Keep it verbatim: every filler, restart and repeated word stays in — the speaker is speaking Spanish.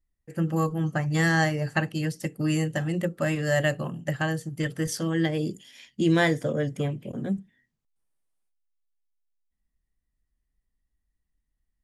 un poco acompañada y dejar que ellos te cuiden también te puede ayudar a con- dejar de sentirte sola y, y mal todo el tiempo, ¿no?